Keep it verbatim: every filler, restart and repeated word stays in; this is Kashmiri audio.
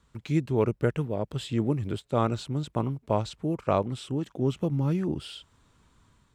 ترکی دورٕ پیٹھٕ واپس یِوُن ہندوستانس منز پنن پاسپورٹ راونہٕ سۭتۍ گوس بہٕ مایوس ۔